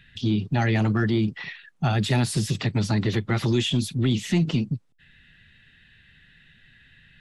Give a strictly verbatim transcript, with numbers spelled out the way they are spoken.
Narayana Murthy, uh, Genesis of Technoscientific Revolutions, Rethinking